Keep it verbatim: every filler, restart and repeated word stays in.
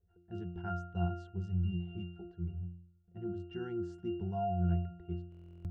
as it passed thus, was indeed hateful to me, and it was during sleep alone that I could taste